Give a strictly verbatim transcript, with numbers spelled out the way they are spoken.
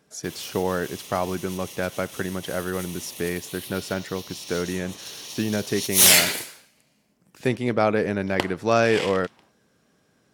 It's short. It's probably been looked at by pretty much everyone in the space. There's no central custodian. So, you know, taking, uh, thinking about it in a negative light or